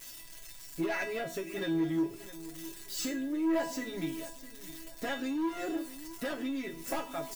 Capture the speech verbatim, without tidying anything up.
يعني يصل إلى المليون. سلمية سلمية، تغيير تغيير فقط.